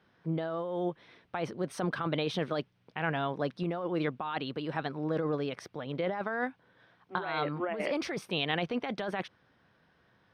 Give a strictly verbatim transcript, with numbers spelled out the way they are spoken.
know by with some combination of like, I don't know, like you know it with your body, but you haven't literally explained it ever, right, um, right. was interesting. And I think that does actually